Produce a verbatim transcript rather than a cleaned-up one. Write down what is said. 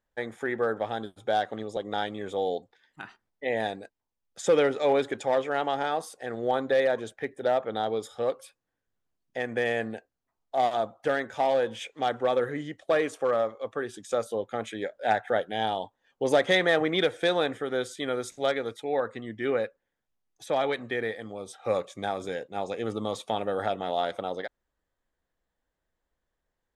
Freebird behind his back when he was like nine years old. Huh. And so there's always guitars around my house. And one day I just picked it up and I was hooked. And then uh, during college, my brother, who he plays for a, a pretty successful country act right now, was like, hey man, we need a fill-in for this, you know, this leg of the tour. Can you do it? So I went and did it and was hooked. And that was it. And I was like, it was the most fun I've ever had in my life. And I was like,